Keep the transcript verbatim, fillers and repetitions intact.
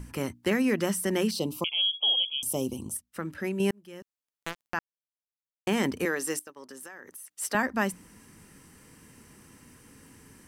They're your destination for savings, from premium gifts and irresistible desserts. Start by